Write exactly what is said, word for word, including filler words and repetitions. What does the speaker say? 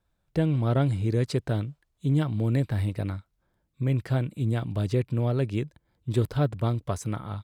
ᱢᱤᱫᱴᱟᱝ ᱢᱟᱨᱟᱝ ᱦᱤᱨᱟᱹ ᱪᱮᱛᱟᱱ ᱤᱧᱟᱹᱜ ᱢᱚᱱᱮ ᱛᱟᱦᱮᱸ ᱠᱟᱱᱟ, ᱢᱮᱱᱠᱷᱟᱱ ᱤᱧᱟᱹᱜ ᱵᱟᱡᱮᱴ ᱱᱚᱶᱟ ᱞᱟᱹᱜᱤᱫ ᱡᱚᱛᱷᱟᱛ ᱵᱟᱝ ᱯᱟᱥᱱᱟᱜᱼᱟ ᱾